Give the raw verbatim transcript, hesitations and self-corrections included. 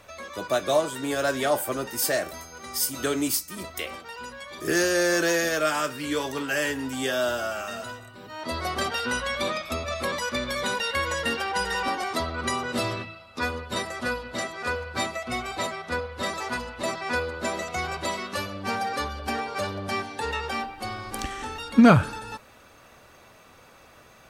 Το παγκόσμιο ραδιόφωνο της ΕΡΤ. Συντονιστείτε. Έρε ραδιογλέντια. Να,